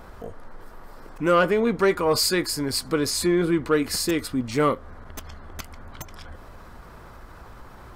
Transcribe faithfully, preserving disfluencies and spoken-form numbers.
No, I think we break all six, and it's, but as soon as we break six, we jump.